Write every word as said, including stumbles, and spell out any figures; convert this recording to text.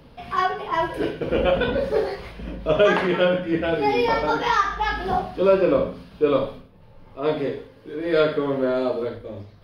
Out out चलो चलो चलो आंखें तेरी आंखों में मैं हाथ रखता हूँ।